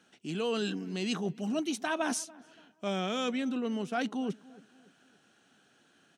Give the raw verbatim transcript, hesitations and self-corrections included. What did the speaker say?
Y luego él me dijo, ¿por dónde estabas? Ah, viendo los mosaicos.